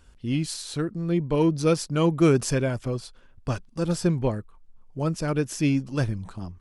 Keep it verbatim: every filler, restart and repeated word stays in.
"He certainly bodes us no good," said Athos, "but let us embark. Once out at sea, let him come."